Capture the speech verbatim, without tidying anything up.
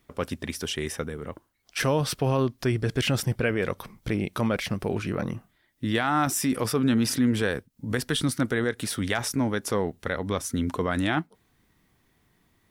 platiť tristošesťdesiat eur. Čo z pohľadu tých bezpečnostných previerok pri komerčnom používaní? Ja si osobne myslím, že bezpečnostné previerky sú jasnou vecou pre oblasť snímkovania.